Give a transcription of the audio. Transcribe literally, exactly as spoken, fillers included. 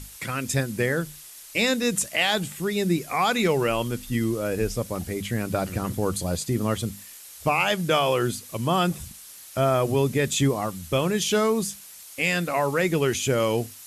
content there. And it's ad-free in the audio realm if you uh, hit us up on patreon.com forward slash Stephen Larson. five dollars a month uh, will get you our bonus shows and our regular show